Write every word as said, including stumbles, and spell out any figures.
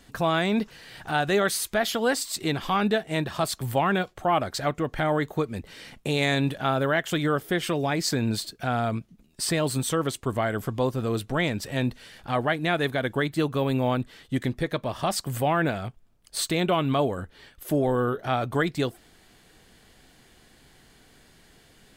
Klein. Uh, they are specialists in Honda and Husqvarna products, outdoor power equipment, and uh, they're actually your official licensed um, sales and service provider for both of those brands. And uh, right now they've got a great deal going on. You can pick up a Husqvarna stand-on mower for a great deal.